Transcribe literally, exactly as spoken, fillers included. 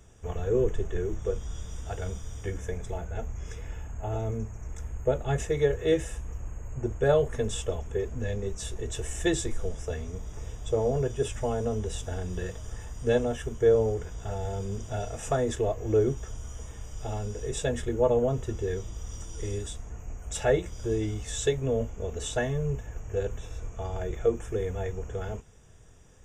what I ought to do, but I don't do things like that. Um, but I figure if the bell can stop it, then it's it's a physical thing. So I want to just try and understand it. Then I shall build um, a phase lock loop, and essentially what I want to do is take the signal or the sound that I hopefully am able to amp